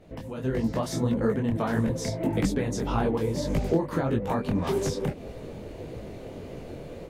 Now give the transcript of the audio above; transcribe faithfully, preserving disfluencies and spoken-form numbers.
Whether in bustling urban environments, expansive highways, or crowded parking lots,